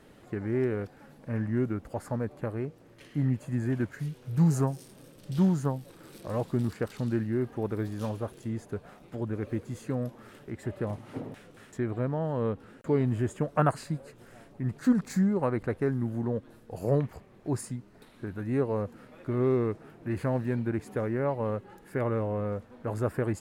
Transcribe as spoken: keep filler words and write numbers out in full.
qui avait un lieu de trois cents mètres carrés inutilisé depuis douze ans. douze ans. Alors que nous cherchons des lieux pour des résidences d'artistes, pour des répétitions, et cetera. C'est vraiment euh, soit une gestion anarchique, une culture avec laquelle nous voulons rompre aussi. C'est-à-dire euh, que les gens viennent de l'extérieur euh, faire leur, euh, leurs affaires ici.